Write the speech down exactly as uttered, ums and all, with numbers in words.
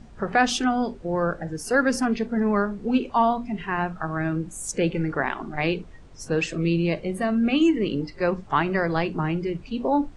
professional or as a service entrepreneur, we all can have our own stake in the ground, right? Social media is amazing to go find our like-minded people